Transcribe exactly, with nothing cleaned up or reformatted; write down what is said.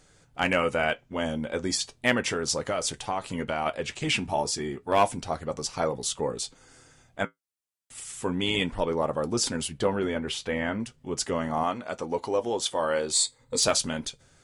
I know that when at least amateurs like us are talking about education policy, we're often talking about those high-level scores. And for me and probably a lot of our listeners, we don't really understand what's going on at the local level as far as assessment